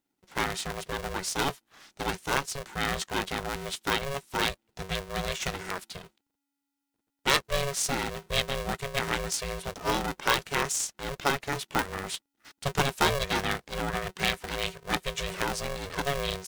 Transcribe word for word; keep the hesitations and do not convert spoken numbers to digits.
prayer service member myself, that my thoughts and prayers go to everyone who's fighting the fight that they really shouldn't have to. That being said, we've been working behind the scenes with all of our podcasts and podcast partners to put a fund together in order to pay for any refugee housing and other needs